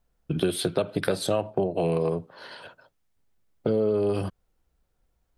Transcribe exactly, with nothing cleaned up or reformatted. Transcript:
de cette application pour euh, euh,